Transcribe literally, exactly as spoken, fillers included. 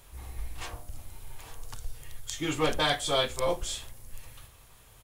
Excuse my backside, folks.